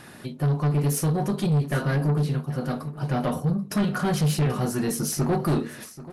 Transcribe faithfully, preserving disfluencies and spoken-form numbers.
いたおかげで、その時にいた外国人の方々、方々本当に感謝しているはずです。すごく